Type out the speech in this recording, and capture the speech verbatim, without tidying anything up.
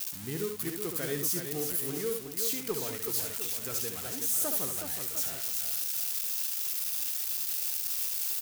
मेरो cryptocurrency portfolio छिटो बढेको छ जसले मलाई सफल बनाएको छ।